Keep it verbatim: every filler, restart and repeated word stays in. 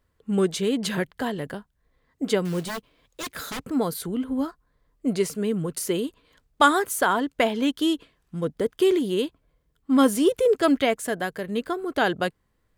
मुझे झटका लगा जब मुझे एक खत मौसूल हुआ जिसमें मुझसे पाँच साल पहले की मुद्दत के लिए मज़ीद इनकम टैक्स अदा करने का मुतालबा।